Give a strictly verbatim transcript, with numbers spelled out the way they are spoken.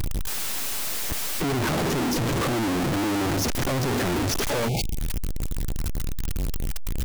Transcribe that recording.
The inhabitants of the commune are known as Ossicans or